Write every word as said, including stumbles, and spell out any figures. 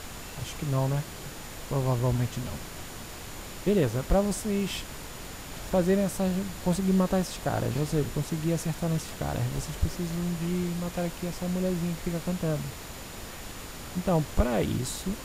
Acho que não, né? Provavelmente não. Beleza, pra vocês fazerem essa... conseguir matar esses caras, ou seja, conseguir acertar nesses caras, vocês precisam de matar aqui essa mulherzinha que fica cantando. Então, para isso,